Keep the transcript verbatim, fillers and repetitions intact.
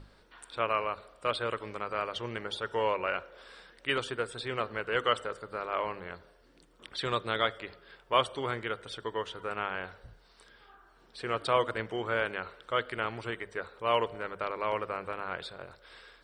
saadaan olla taas seurakuntana täällä sun nimessä koolla. Ja kiitos siitä, että sä siunat meitä jokaista, jotka täällä on. Ja siunat nämä kaikki vastuuhenkilöt tässä kokouksessa tänään. Ja siunat Saukatin puheen ja kaikki nämä musiikit ja laulut, mitä me täällä lauletaan tänään, Isä. Ja